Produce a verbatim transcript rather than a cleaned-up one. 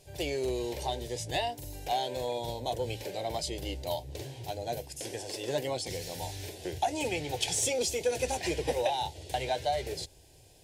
っていう感じですね。あのまあボミットドラマ シーディー とあの長く続けさせていただきましたけれども、うん、アニメにもキャスティングしていただけたっていうところはありがたいです。